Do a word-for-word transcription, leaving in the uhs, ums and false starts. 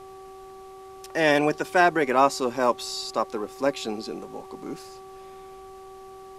And with the fabric, it also helps stop the reflections in the vocal booth.